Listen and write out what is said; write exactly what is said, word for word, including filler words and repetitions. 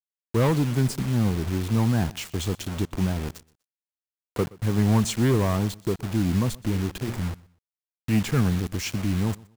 Well did Vincent know that he was no match for such a diplomatic, but having once realized that the duty must be undertaken, he determined that there should be no